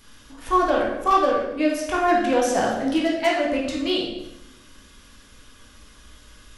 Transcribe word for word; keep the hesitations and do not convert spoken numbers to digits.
Father, Father, you have starved yourself and given everything to me.